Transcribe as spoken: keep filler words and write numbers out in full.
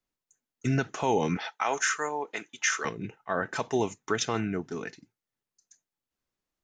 In the poem, Autro and Itron are a couple of Breton nobility.